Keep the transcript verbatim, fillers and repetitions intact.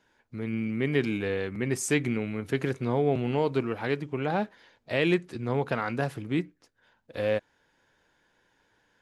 من من ال من السجن، ومن فكرة ان هو مناضل والحاجات دي كلها. قالت ان هو كان عندها في البيت